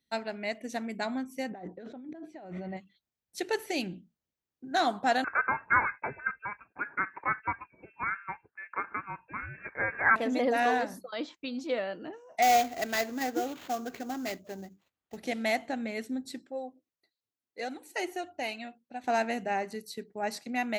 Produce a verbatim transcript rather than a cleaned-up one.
palavra meta já me dá uma ansiedade. Eu sou muito ansiosa, né? Tipo assim, não, para... As resoluções de fim de ano. É, é mais uma resolução do que uma meta, né? Porque meta mesmo, tipo... Eu não sei se eu tenho, pra falar a verdade, tipo, acho que minha meta